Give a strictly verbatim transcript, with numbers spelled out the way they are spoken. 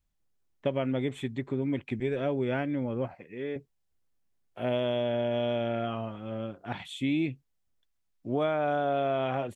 طبعا ما اجيبش الديك الام الكبير قوي يعني، واروح ايه، آه، احشيه. و